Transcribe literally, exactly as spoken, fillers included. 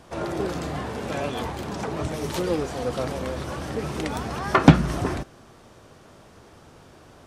プロですので大変です。